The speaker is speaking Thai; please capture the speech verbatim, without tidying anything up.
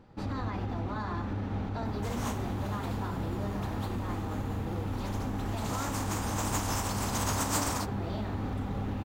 ใช่แต่ว่าตอนนี้เป็นทำอะไรไม่ได้ฝากในเรื่องอะไรไม่ได้ตอนนี้แกว่า